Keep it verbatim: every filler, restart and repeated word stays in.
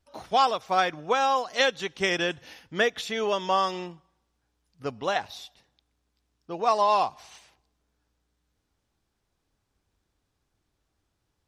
qualified, well-educated makes you among the blessed, the well-off.